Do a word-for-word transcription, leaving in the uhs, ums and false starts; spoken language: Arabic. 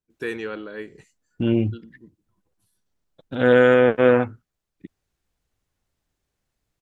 تاني ولا ايه؟ مم. آه